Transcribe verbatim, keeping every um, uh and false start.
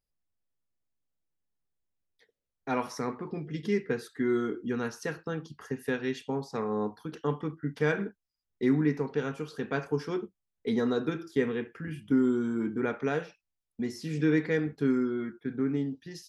Alors c'est un peu compliqué parce que il y en a certains qui préféraient, je pense, un truc un peu plus calme et où les températures seraient pas trop chaudes. Et il y en a d'autres qui aimeraient plus de, de la plage. Mais si je devais quand même te, te donner une piste,